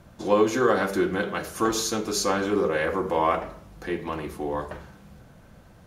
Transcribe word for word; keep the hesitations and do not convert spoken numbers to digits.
Disclosure, I have to admit, my first synthesizer that I ever bought, paid money for,